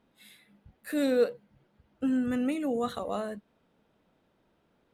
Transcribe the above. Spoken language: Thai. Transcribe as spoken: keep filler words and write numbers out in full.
คือ อืม มันไม่รู้อะค่ะว่า